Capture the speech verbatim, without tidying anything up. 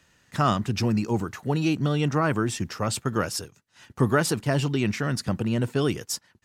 Come to join the over twenty-eight million drivers who trust Progressive. Progressive Casualty Insurance Company and Affiliates.